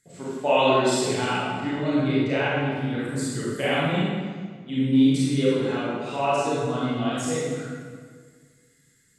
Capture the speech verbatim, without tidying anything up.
for fathers to have. If you're going to be a dad and making a difference in your family, you need to be able to have a positive money mindset.